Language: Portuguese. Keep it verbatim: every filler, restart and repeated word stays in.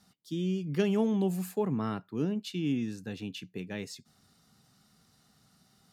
que ganhou um novo formato. Antes da gente pegar esse